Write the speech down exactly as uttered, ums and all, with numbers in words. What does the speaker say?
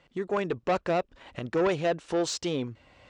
you're going to buck up and go ahead full steam.